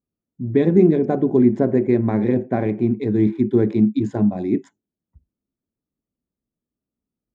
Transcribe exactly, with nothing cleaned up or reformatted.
Berdin gertatuko litzateke magrebtarrekin edo ijitoekin izan balitz?